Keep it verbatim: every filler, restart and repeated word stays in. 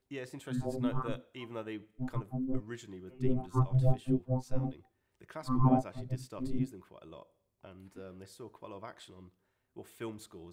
Yeah, it's interesting to note that even though they kind of originally were deemed as artificial sounding, the classical guys actually did start to use them quite a lot, and um, they saw quite a lot of action on, or film scores